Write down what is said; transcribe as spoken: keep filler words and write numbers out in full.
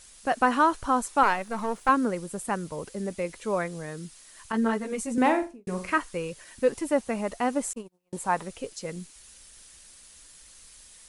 But by half past five the whole family was assembled in the big drawing-room, and neither Missus Merrithew nor Cathy looked as if they had ever seen the inside of a kitchen.